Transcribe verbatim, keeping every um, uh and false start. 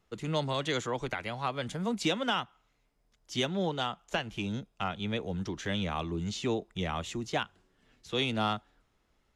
有听众朋友这个时候会打电话问陈峰，节目呢？节目呢暂停啊，因为我们主持人也要轮休，也要休假，所以呢，